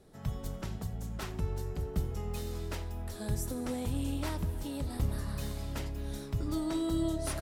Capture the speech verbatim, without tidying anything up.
'Cause the way I feel I might lose